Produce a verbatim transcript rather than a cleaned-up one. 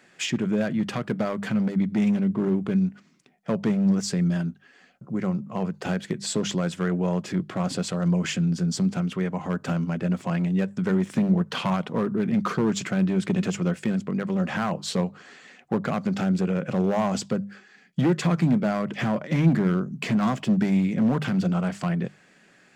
shoot of that. You talked about kind of maybe being in a group and helping, let's say, men. We don't all the times get socialized very well to process our emotions, and sometimes we have a hard time identifying, and yet the very thing we're taught or encouraged to try and do is get in touch with our feelings, but we never learned how. So we're oftentimes at a, at a loss. But you're talking about how anger can often be, and more times than not, I find it,